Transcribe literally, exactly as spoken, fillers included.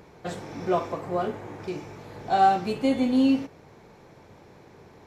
block पखवाल के बीते दिनी